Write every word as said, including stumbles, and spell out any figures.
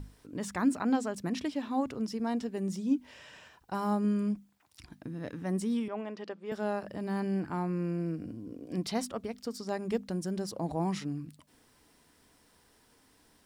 ist ganz anders als menschliche Haut. Und sie meinte, wenn sie, ähm, wenn sie jungen TätowiererInnen ähm, ein Testobjekt sozusagen gibt, dann sind es Orangen.